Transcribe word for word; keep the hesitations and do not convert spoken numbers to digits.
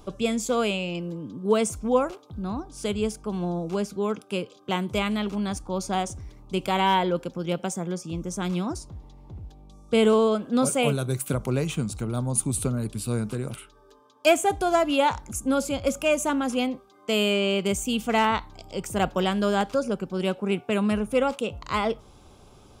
Pienso en Westworld, ¿no? Series como Westworld que plantean algunas cosas de cara a lo que podría pasar los siguientes años. Pero no o, sé. O la de Extrapolations, que hablamos justo en el episodio anterior. Esa todavía, no sé, es que esa más bien te descifra extrapolando datos lo que podría ocurrir. Pero me refiero a que al,